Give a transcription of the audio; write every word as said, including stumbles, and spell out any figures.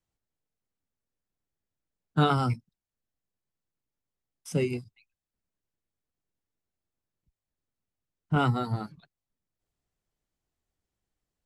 हाँ हाँ। सही है। हाँ हाँ हाँ।